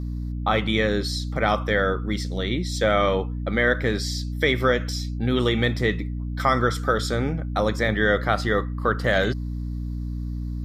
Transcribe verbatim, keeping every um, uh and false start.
ideas put out there recently. So America's favorite newly minted congressperson, Alexandria Ocasio-Cortez,